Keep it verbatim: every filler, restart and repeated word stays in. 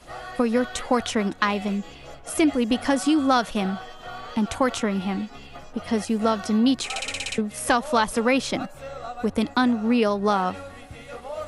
For you're torturing Ivan simply because you love him, and torturing him because you love Dmitri through self-laceration with an unreal love.